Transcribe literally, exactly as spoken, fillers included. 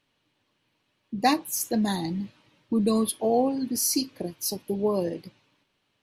That's the man who knows all the secrets of the world.